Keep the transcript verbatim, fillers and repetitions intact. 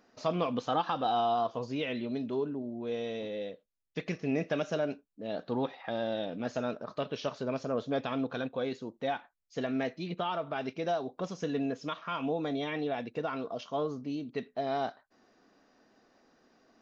التصنع بصراحة بقى فظيع اليومين دول. وفكرة إن أنت مثلا آه، تروح آه، مثلا اخترت الشخص ده مثلا وسمعت عنه كلام كويس وبتاع، بس لما تيجي تعرف بعد كده، والقصص اللي بنسمعها عموما يعني بعد كده عن الأشخاص دي بتبقى